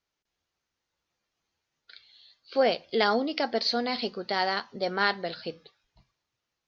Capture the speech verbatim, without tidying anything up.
Fue la única persona ejecutada de Marblehead.